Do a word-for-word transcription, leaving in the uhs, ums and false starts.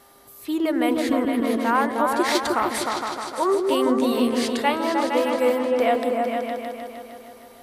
Viele Menschen geraten auf die Straße, um gegen die strengen Regeln der Regierung